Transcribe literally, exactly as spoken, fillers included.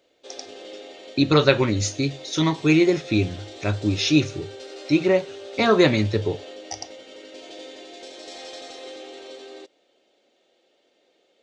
I protagonisti sono quelli del film, tra cui Shifu, Tigre e ovviamente Po.